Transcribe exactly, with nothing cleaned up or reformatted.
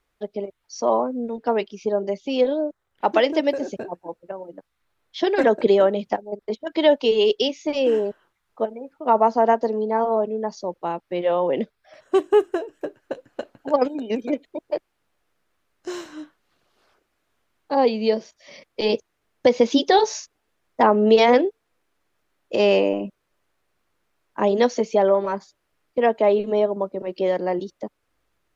qué le pasó, nunca me quisieron decir. Aparentemente se escapó, pero bueno. Yo no lo creo, honestamente. Yo creo que ese conejo capaz habrá terminado en una sopa, pero bueno. Horrible. Ay, Dios. Eh, pececitos también. Eh, ay, no sé si algo más. Creo que ahí medio como que me queda en la lista.